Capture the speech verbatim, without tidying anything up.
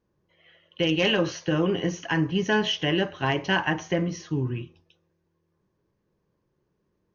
Der Yellowstone ist an dieser Stelle breiter als der Missouri.